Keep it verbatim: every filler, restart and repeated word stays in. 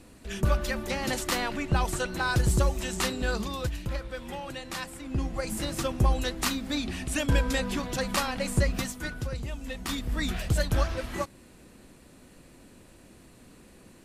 Fuck Afghanistan, we lost a lot of soldiers in the hood. Every morning I see new racism on the T V. Zimmerman killed Trayvon, they say it's fit for him to be free. Say what the fuck.